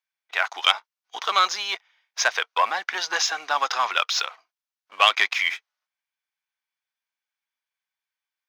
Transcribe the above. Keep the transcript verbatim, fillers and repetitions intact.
courant. Autrement dit, ça fait pas mal plus de scènes dans votre enveloppe, ça. Banque Q.